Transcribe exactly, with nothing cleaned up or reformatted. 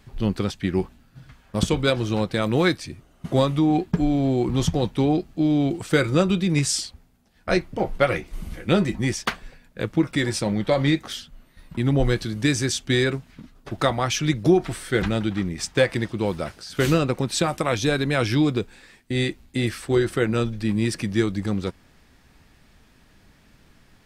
não transpirou. Nós soubemos ontem à noite, quando o, nos contou o Fernando Diniz. Aí, pô, peraí, Fernando Diniz? É porque eles são muito amigos e no momento de desespero, o Camacho ligou para o Fernando Diniz, técnico do Audax. Fernando, aconteceu uma tragédia, me ajuda. E, e foi o Fernando Diniz que deu, digamos, a